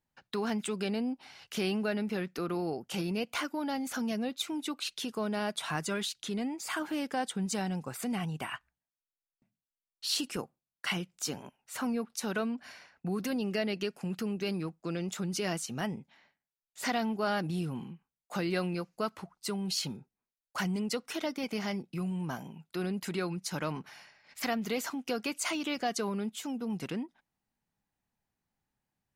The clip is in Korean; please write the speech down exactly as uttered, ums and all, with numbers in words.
또 한쪽에는 개인과는 별도로 개인의 타고난 성향을 충족시키거나 좌절시키는 사회가 존재하는 것은 아니다. 식욕, 갈증, 성욕처럼 모든 인간에게 공통된 욕구는 존재하지만 사랑과 미움, 권력욕과 복종심, 관능적 쾌락에 대한 욕망 또는 두려움처럼 사람들의 성격에 차이를 가져오는 충동들은